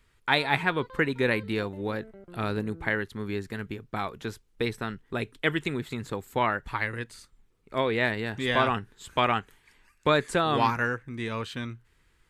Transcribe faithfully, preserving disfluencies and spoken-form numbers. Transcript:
I, I have a pretty good idea of what uh, the new Pirates movie is going to be about, just based on like everything we've seen so far. Pirates. Oh yeah, yeah, yeah. Spot on, spot on. But um, water in the ocean.